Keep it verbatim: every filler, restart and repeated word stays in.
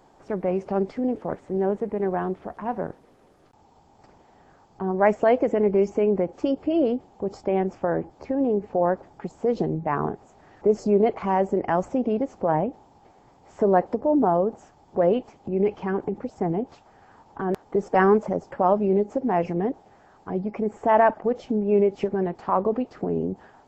are based on tuning forks, and those have been around forever. Um, Rice Lake is introducing the T P, which stands for Tuning Fork Precision Balance. This unit has an L C D display, selectable modes, weight, unit count, and percentage. Um, this balance has twelve units of measurement. Uh, you can set up which units you're going to toggle between.